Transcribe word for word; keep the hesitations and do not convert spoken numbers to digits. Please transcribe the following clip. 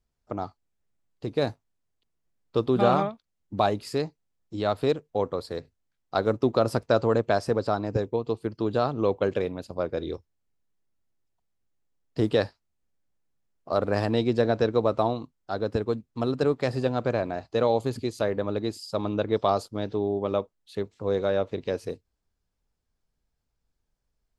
अपना, ठीक है। तो तू हाँ जा हाँ। बाइक से या फिर ऑटो से। अगर तू कर सकता है थोड़े पैसे बचाने तेरे को, तो फिर तू जा लोकल ट्रेन में सफ़र करियो, ठीक है। और रहने की जगह तेरे को बताऊं, अगर तेरे को मतलब तेरे को कैसी जगह पे रहना है, तेरा ऑफिस किस साइड है, मतलब कि समंदर के पास में तू मतलब शिफ्ट होएगा या फिर कैसे?